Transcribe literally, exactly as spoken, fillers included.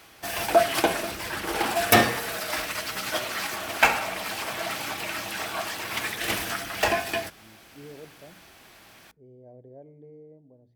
Y de vuelta, eh, agregarle, bueno,